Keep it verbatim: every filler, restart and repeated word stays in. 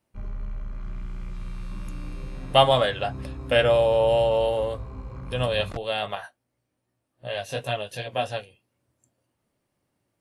Vamos a verla. Pero yo no voy a jugar más. Venga, sexta noche, ¿qué pasa aquí?